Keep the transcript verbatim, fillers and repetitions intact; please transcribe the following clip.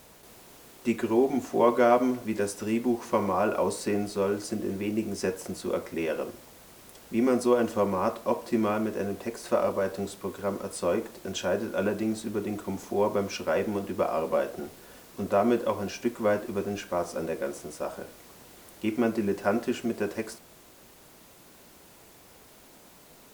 Die groben Vorgaben, wie das Drehbuch formal aussehen soll, sind in wenigen Sätzen zu erklären. Wie man so ein Format optimal mit einem Textverarbeitungsprogramm erzeugt, entscheidet allerdings über den Komfort beim Schreiben und Überarbeiten und damit auch ein Stück weit über den Spaß an der ganzen Sache. Geht man dilettantisch mit der Text